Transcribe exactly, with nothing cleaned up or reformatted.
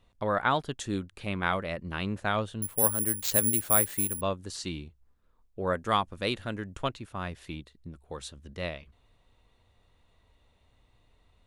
Our altitude came out at nine thousand four hundred seventy-five feet above the sea, or a drop of eight hundred twenty-five feet in the course of the day.